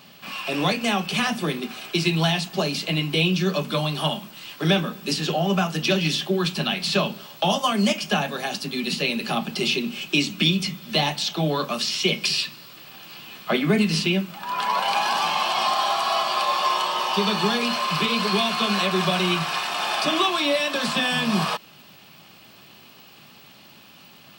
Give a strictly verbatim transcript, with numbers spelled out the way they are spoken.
And right now, Catherine is in last place and in danger of going home. Remember, this is all about the judges' scores tonight. So all our next diver has to do to stay in the competition is beat that score of six. Are you ready to see him? Give a great big welcome, everybody, to Louie Anderson.